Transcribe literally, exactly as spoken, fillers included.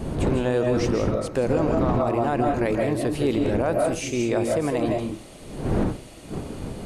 Ciunile rușilor. Sperăm ca marinarii ucraineni să fie eliberați și, asemenea,